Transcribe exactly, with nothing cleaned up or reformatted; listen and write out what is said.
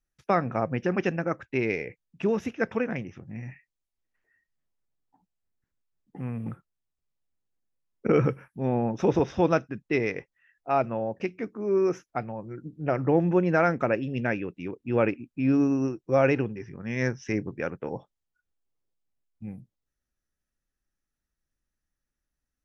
スパンがめちゃめちゃ長くて、業績が取れないんですよね。うん。もう、そうそう、そうなってて、あの、結局、あの、な論文にならんから意味ないよって言わ言われ、言われるんですよね、生物でやると。うん。